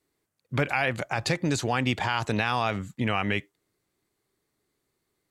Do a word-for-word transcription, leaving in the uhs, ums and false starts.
but I've, I've taken this windy path, and now I've, you know, I make